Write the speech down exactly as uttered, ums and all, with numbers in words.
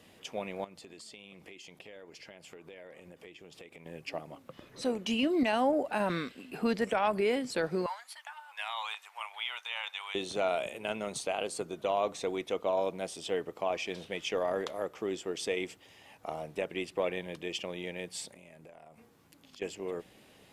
twenty-one to the scene. Patient care was transferred there, and the patient was taken into trauma. So do you know um, who the dog is or who owns the dog? No, it, when we were there, there was uh, an unknown status of the dog, so we took all necessary precautions, made sure our, our crews were safe. Uh, deputies brought in additional units, and uh, just were